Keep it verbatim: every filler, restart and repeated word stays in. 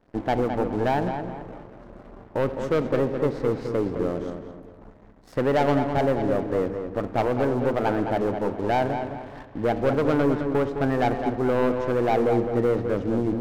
Comentario popular ocho trece seiscientos sesenta y dos. Severa González López, portavoz del Grupo Parlamentario Popular, de acuerdo con lo dispuesto en el artículo ocho de la Ley tres barra dos mil